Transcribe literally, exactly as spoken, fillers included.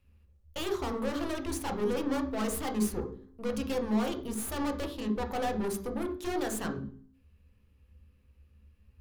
এই সংগ্ৰহালয়টো চাবলৈ মই পইচা দিছোঁ গতিকে মই ইচ্ছামতে শিল্পকলাৰ বস্তুবোৰ কিয় নাচাম?